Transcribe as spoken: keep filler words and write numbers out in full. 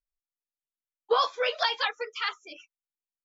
Both ring lights are fantastic.